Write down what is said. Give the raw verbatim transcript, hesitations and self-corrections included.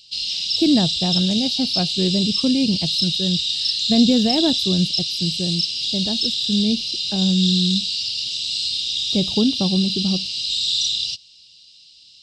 Kinder plärren, wenn der Chef was will, wenn die Kollegen ätzend sind, wenn wir selber zu uns ätzend sind. Denn das ist für mich ähm, der Grund, warum ich überhaupt